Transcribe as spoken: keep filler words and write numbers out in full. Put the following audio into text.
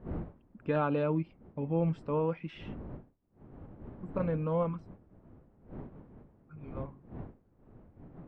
جاي عليه أوي أو هو مستواه وحش، خصوصا إن هو مثلا